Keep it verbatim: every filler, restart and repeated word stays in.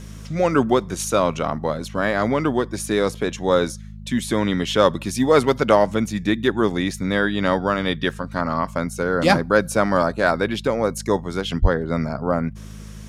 wonder what the sell job was, right? I wonder what the sales pitch was to Sony Michel, because he was with the Dolphins. He did get released, and they're, you know, running a different kind of offense there. And yeah. I read somewhere like, yeah, they just don't let skill position players in that run